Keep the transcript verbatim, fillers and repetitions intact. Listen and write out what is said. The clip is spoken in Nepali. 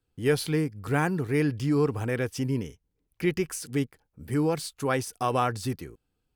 यसले ग्रान्ड रेल डिओर भनेर चिनिने critics week viewers choice award जित्यो।